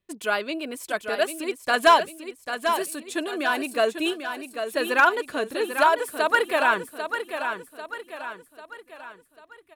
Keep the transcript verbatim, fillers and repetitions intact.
Driving instructors سۭتۍ تضادٕ زِ سُہ چھُنہٕ میانہِ غلطی سیٔزراونہٕ خٲطرٕ زیادٕ صبر کران۔